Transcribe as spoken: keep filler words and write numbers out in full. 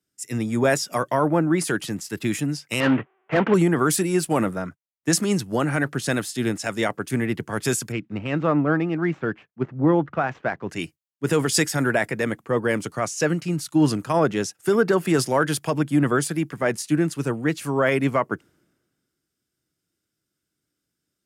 In the U S are R one research institutions, and Temple University is one of them. This means one hundred percent of students have the opportunity to participate in hands-on learning and research with world-class faculty. With over six hundred academic programs across seventeen schools and colleges, Philadelphia's largest public university provides students with a rich variety of opportunities.